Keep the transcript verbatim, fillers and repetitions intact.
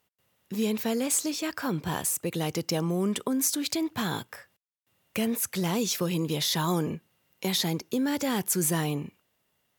Wie ein verlässlicher Kompass begleitet der Mond uns durch den Park. Ganz gleich, wohin wir schauen, er scheint immer da zu sein.